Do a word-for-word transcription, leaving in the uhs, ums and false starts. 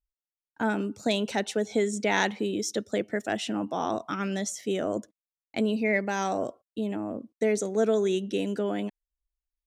um, playing catch with his dad, who used to play professional ball on this field. And you hear about, you know, there's a little league game going